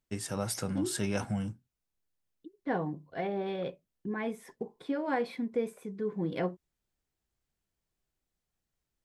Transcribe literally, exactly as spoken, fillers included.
E se elastanou seria ruim. Então, é, mas o que eu acho um tecido ruim é o